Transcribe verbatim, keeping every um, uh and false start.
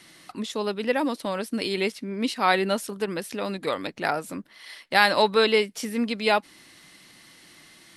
yapmış olabilir ama sonrasında iyileşmiş hali nasıldır mesela onu görmek lazım. Yani o böyle çizim gibi